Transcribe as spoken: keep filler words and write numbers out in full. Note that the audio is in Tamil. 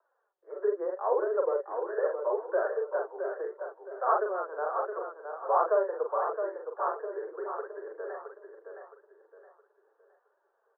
இன்றைக்கு அவுரங்காபாத் அவருடைய பௌத்த அஜந்தா குகைகள் சாதவாகன வாக்காளர்கள் பார்க்க தாக்கங்களை வெளிப்படுத்துகின்றன.